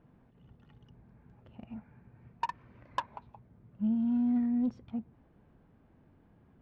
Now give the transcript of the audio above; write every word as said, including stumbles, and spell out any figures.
Okay. And